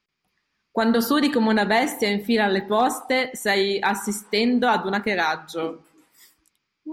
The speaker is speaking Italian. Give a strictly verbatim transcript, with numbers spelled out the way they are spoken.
Quando sudi come una bestia in fila alle poste, stai assistendo ad un hackeraggio.